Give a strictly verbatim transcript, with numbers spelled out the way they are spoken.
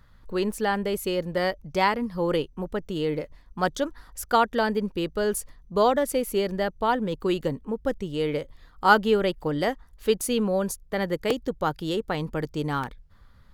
குயின்ஸ்லாந்தை சேர்ந்த டேரன் ஹோரே (முப்பத்தி ஏழு) மற்றும் ஸ்காட்லாந்தின் பீபிள்ஸ், பார்டர்ஸை சேர்ந்த பால் மெக்குய்கன் (முப்பத்தி ஏழு) ஆகியோரைக் கொல்ல ஃபிட்ஸிமோன்ஸ் தனது கைத்துப்பாக்கியைப் பயன்படுத்தினார்.